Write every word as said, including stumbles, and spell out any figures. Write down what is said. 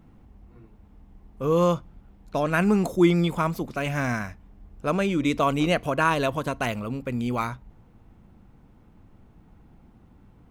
เออตอนนั้นมึงคุยมีความสุขใจห่าแล้วไม่อยู่ดีตอนนี้เนี่ยพอได้แล้วพอจะแต่งแล้วมึงเป็นงี้วะ